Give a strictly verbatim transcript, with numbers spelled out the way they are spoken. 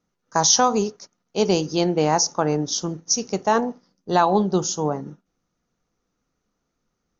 Khaxoggik ere jende askoren suntsiketan lagundu zuen.